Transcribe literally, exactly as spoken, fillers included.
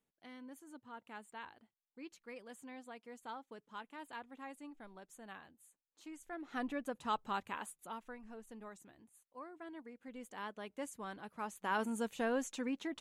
And this is a podcast ad. Reach great listeners like yourself with podcast advertising from Libsyn Ads. Choose from hundreds of top podcasts offering host endorsements, or run a reproduced ad like this one across thousands of shows to reach your